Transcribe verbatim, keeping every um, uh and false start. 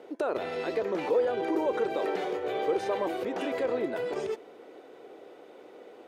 Nusantara akan menggoyang Purwokerto bersama Fitri Karlina.